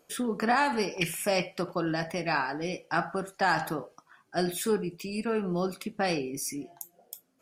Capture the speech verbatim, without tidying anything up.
Il suo grave effetto collaterale ha portato al suo ritiro in molti paesi.